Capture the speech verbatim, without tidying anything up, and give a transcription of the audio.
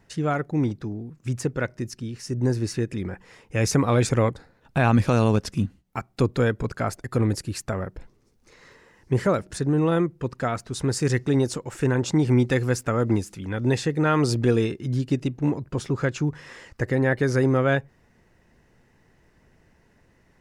Šívárku mýtů, více praktických, si dnes vysvětlíme. Já jsem Aleš Rod. A já Michal Jalovecký. A toto je podcast ekonomických staveb. Michale, v předminulém podcastu jsme si řekli něco o finančních mýtech ve stavebnictví. Na dnešek nám zbyly i díky tipům od posluchačů také nějaké zajímavé